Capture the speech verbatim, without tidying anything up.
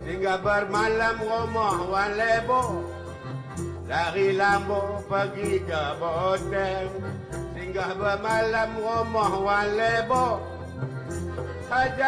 Sehingga bermalam rumah walebo, dari Lambo pergi ke Boteng. Sehingga bermalam rumah walebo,